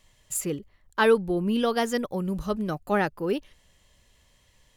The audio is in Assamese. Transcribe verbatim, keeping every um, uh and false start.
ছিল আৰু বমি লগা যেন অনুভৱ নকৰাকৈ